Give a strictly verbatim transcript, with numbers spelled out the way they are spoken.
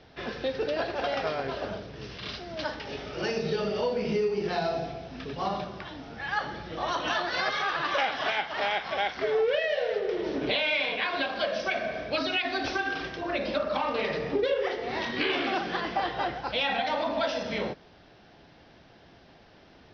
Ladies and gentlemen, over here we have the box. Hey, that was a good trick. Wasn't that a good trick? We're going to kill Conley. Hey, but I got one question for you.